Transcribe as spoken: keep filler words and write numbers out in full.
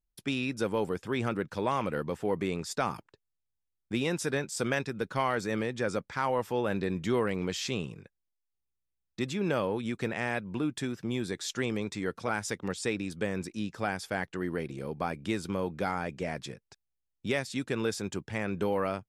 speeds of over three hundred kilometers before being stopped. The incident cemented the car's image as a powerful and enduring machine. Did you know you can add Bluetooth music streaming to your classic Mercedes-Benz E-Class factory radio by Gizmo Guy Gadget? Yes, you can listen to Pandora,